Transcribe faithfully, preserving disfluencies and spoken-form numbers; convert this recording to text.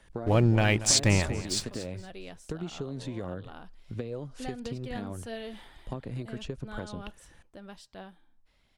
One night stands. thirty shillings a yard. Veil, fifteen pound. Pocket handkerchief, a present. Den värsta